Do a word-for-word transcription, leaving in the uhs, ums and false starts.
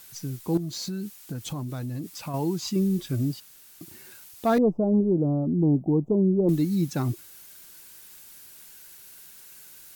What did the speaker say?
子公司的创办人曹兴诚。八月三日呢，美国众议院的议长